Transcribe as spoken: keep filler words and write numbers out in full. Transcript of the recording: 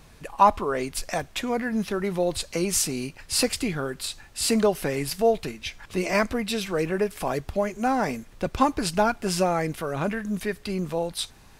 operates at two hundred thirty volts A C, sixty hertz, single phase voltage. The amperage is rated at five point nine. The pump is not designed for one hundred fifteen volts